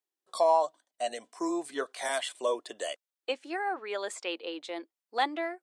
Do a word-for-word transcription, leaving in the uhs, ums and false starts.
Call and improve your cash flow today. If you're a real estate agent, lender,